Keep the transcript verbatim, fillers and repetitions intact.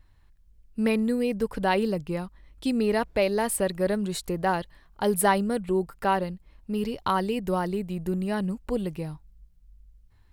ਮੈਨੂੰ ਇਹ ਦੁਖਦਾਈ ਲੱਗਿਆ ਕੀ ਮੇਰਾ ਪਹਿਲਾ ਸਰਗਰਮ ਰਿਸ਼ਤੇਦਾਰ ਅਲਜ਼ਾਈਮਰ ਰੋਗ ਕਾਰਨ ਮੇਰੇ ਆਲੇ ਦੁਆਲੇ ਦੀ ਦੁਨੀਆ ਨੂੰ ਭੁੱਲ ਗਿਆ।